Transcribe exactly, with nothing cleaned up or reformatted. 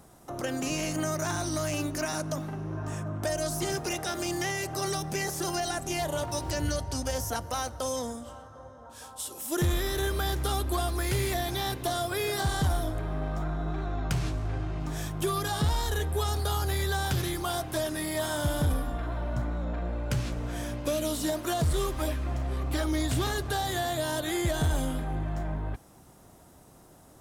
Aprendí a ignorar los ingratos, pero siempre caminé con los pies sobre la tierra porque no tuve zapatos. Sufrir me tocó a mí en esta vida, llorar cuando ni lágrimas tenía, pero siempre supe que mi suerte llegaría.